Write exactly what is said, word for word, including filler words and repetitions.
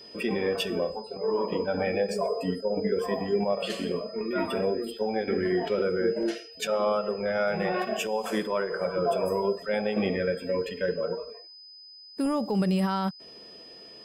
ဖြစ်နေတဲ့အချိန်မှာကျွန်တော်တို့ဒီနာမည်နဲ့ဒီပုံပြီးတော့ C D O မှာဖြစ်ပြီးတော့ဒီကျွန်တော်တို့သုံးတဲ့လူတွေအတွက်လည်းပဲခြားလုပ်ငန်းနဲ့ကြောထွေးသွားတဲ့အခါကျတော့ကျွန်တော်တို့ branding အနေနဲ့လည်းကျွန်တော်တို့ထိခိုက်ပါတယ်သူတို့ company ဟာ